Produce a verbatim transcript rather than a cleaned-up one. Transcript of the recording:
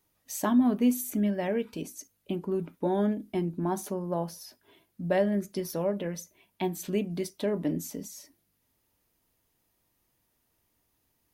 Some of these similarities include bone and muscle loss, balance disorders, and sleep disturbances.